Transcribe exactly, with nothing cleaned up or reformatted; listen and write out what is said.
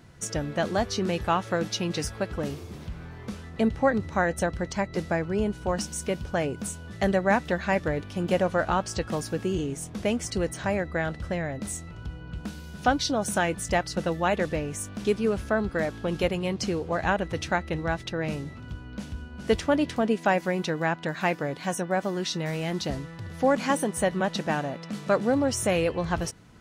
system that lets you make off-road changes quickly. Important parts are protected by reinforced skid plates, and the Raptor Hybrid can get over obstacles with ease thanks to its higher ground clearance. Functional side steps with a wider base give you a firm grip when getting into or out of the truck in rough terrain. The twenty twenty-five Ranger Raptor Hybrid has a revolutionary engine. Ford hasn't said much about it, but rumors say it will have a